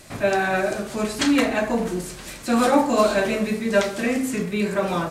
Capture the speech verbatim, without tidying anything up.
курсує екобус. Цього року він відвідав тридцять дві громади.